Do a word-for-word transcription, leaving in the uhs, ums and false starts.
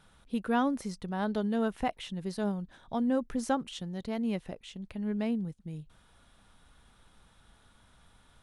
He grounds his demand on no affection of his own, on no presumption that any affection can remain with me.